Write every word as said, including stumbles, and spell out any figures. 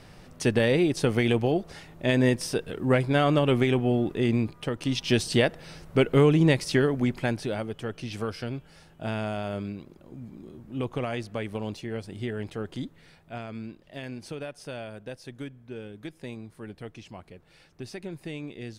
Today it's available, and it's right now not available in Turkish just yet, but early next year we plan to have a Turkish version um, localized by volunteers here in Turkey, um, and so that's uh, that's a good uh, good thing for the Turkish market. The second thing is